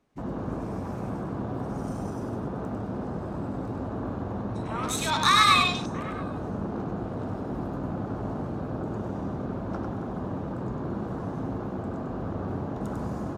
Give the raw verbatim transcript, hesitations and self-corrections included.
Your eyes.